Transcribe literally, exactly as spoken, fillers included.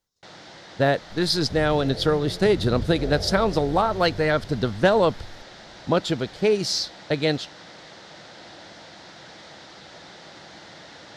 that this is now in its early stage. And I'm thinking that sounds a lot like they have to develop much of a case against